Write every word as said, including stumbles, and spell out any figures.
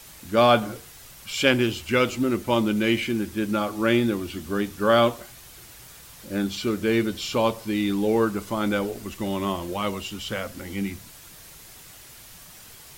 God sent his judgment upon the nation. It did not rain. There was a great drought. And so David sought the Lord to find out what was going on. Why was this happening? And he